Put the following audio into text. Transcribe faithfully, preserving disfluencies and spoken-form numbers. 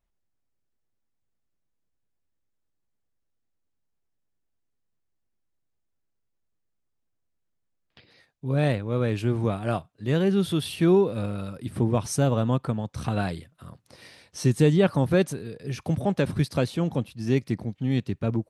Ouais, ouais, ouais, je vois. Alors, les réseaux sociaux, heu, il faut voir ça vraiment comme un travail, hein. C'est-à-dire qu'en fait, heu, je comprends ta frustration quand tu disais que tes contenus étaient pas beaucoup